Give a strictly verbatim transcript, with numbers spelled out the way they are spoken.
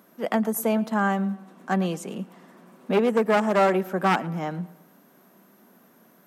at the same time uneasy. Maybe the girl had already forgotten him.